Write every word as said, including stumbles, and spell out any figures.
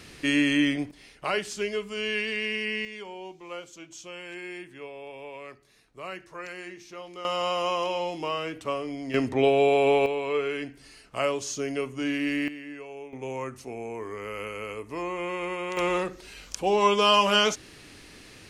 I sing of thee, O blessed Savior, thy praise shall now my tongue employ. I'll sing of thee, O Lord, forever, for thou hast